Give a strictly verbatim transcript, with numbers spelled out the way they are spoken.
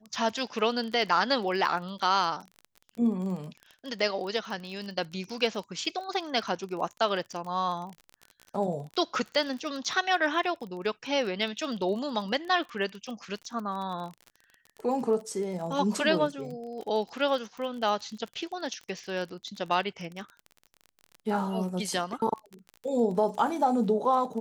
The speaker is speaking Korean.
자주 그러는데 나는 원래 안 가. 응응. 근데 내가 어제 간 이유는 나 미국에서 그 시동생네 가족이 왔다 그랬잖아. 어. 또 그때는 좀 참여를 하려고 노력해. 왜냐면 좀 너무 막 맨날 그래도 좀 그렇잖아. 그건 그렇지. 어, 아, 눈치 보이지. 그래가지고, 어, 그래가지고 그런데 아, 진짜 피곤해 죽겠어. 야, 너 진짜 말이 되냐? 야, 너무 나 웃기지 진짜. 않아? 어, 나, 아니, 나는 너가